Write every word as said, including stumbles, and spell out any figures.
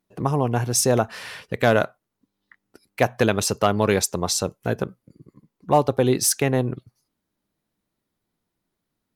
Että mä haluan nähdä siellä ja käydä kättelemässä tai morjastamassa näitä lautapeliskenen